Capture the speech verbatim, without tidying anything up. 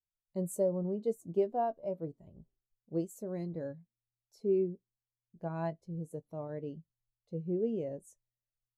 And so when we just give up everything, we surrender to God, to His authority, to who He is,